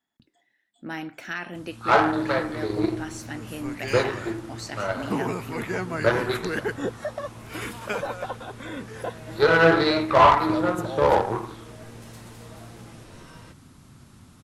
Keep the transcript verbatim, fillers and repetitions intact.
Mae'n car yn digwydd o rhywle o gwmpas fan hyn bellach os allwn ni helpu. Generally, consciousness souls